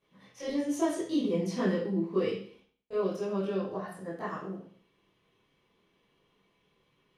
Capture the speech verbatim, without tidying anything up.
所以就是算是一连串的误会，所以我最后就哇，整个大悟。